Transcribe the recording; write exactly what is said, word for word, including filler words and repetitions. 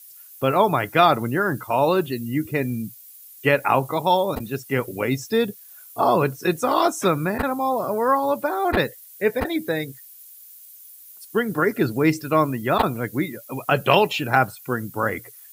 But oh my God, when you're in college and you can get alcohol and just get wasted, oh, it's it's awesome, man. I'm all we're all about it. If anything, spring break is wasted on the young. Like we adults should have spring break.